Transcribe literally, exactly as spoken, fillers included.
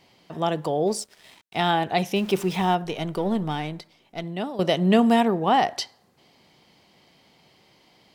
have a lot of goals. And I think if we have the end goal in mind and know that no matter what,